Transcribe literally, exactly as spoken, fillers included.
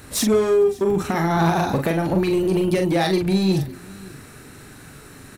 Let's go! Huwag ka nang umiling-iling dyan, Jollibee.